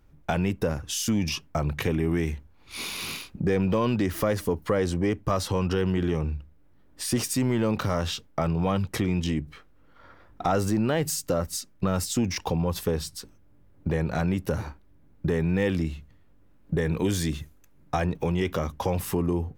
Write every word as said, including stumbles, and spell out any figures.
Anita, Suge, and Kelly Ray. Them don dey fight for price way past one hundred million, sixty million cash and one clean Jeep. As the night starts, na Suge comot first, then Anita, then Nelly, then Ozzy and Onyeka come follow